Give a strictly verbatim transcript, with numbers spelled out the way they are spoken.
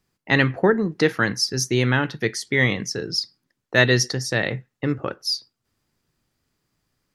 An important difference is the amount of experiences, that is to say, inputs.